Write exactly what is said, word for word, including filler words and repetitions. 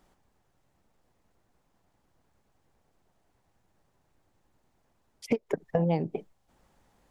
Sí, totalmente.